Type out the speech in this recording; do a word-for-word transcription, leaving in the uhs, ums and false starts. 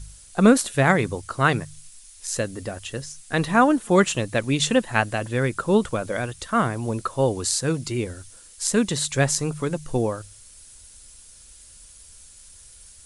"A most variable climate," said the Duchess, "and how unfortunate that we should have had that very cold weather at a time when coal was so dear, so distressing for the poor."